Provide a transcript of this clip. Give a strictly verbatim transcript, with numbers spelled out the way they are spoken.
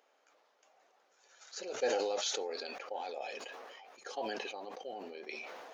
Still a better love story than Twilight, he commented on a porn movie.